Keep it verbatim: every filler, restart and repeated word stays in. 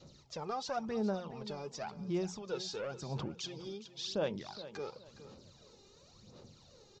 讲到善变呢，我们就要讲耶稣的十二宗徒之一圣雅各。